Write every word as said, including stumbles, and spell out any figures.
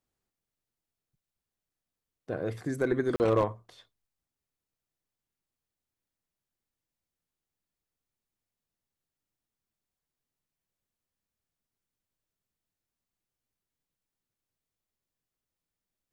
ده الفتيس ده اللي بيدي الغيارات.